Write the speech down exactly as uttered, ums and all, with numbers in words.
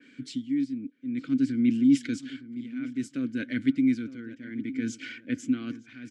to use in, in the context of the Middle East, because we have this thought that everything is authoritarian because it's not has